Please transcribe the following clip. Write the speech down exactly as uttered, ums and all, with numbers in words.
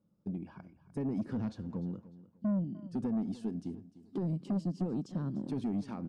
女孩，在那一刻她成功了。嗯，就在那一瞬间。对，确实只有一刹那，就只有一刹那。